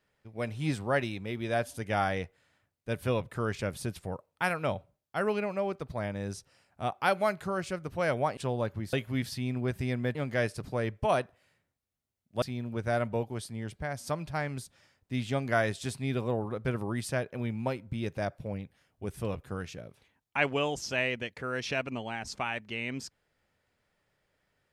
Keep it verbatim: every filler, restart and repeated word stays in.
when he's ready, maybe that's the guy that Philipp Kurashev sits for. I don't know. I really don't know what the plan is. Uh, I want Kurashev to play. I want Mitchell, like, we, like we've seen with Ian Mitchell, young guys to play. But like we've seen with Adam Boqvist in years past, sometimes these young guys just need a little a bit of a reset, and we might be at that point with Philipp Kurashev. I will say that Kurashev in the last five games